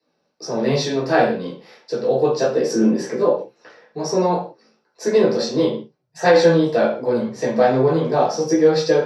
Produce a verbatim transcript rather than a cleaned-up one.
その年収の態度にちょっと怒っちゃったりするんですけど、もうその次の年に最初にいたごにん、先輩のごにんが卒業しちゃう